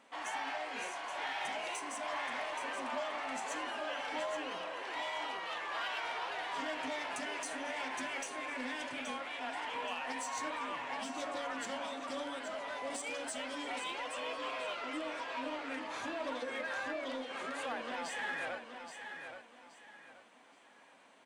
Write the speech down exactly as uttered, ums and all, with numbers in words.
Texas on the heads of the Warriors, two point forward. Can't blame Dax for that. Dax made it happen. It's tricky. You get there and try to get going. Those folks are losing. You want an incredible, incredible, incredible race.